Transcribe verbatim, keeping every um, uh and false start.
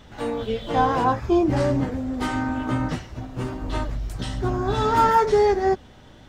ilahi namu qadara